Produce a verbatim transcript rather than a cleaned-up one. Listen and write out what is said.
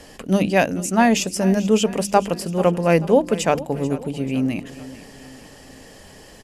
Ну, я знаю, що це не дуже проста процедура була і до початку Великої війни.